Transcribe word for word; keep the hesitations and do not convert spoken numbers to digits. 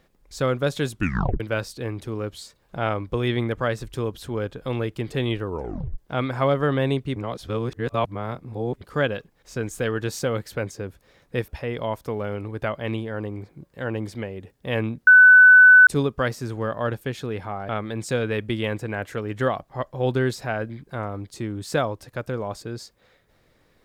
So investors invest in tulips, um, believing the price of tulips would only continue to roll. Um, however, many people not will credit, since they were just so expensive. They've paid off the loan without any earnings earnings made. And tulip prices were artificially high, um, and so they began to naturally drop. Holders had um, to sell to cut their losses.